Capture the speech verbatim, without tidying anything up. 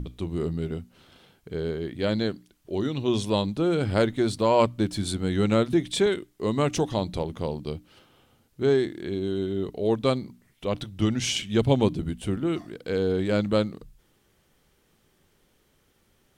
bu Ömer'i. Ee, yani oyun hızlandı, herkes daha atletizme yöneldikçe Ömer çok hantal kaldı. Ve e, oradan artık dönüş yapamadı bir türlü. E, yani ben